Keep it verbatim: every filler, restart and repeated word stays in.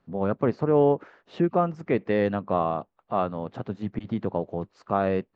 もうやっぱりそれを習慣づけて、なんか、あの、チャット ジーピーティー とかをこう使え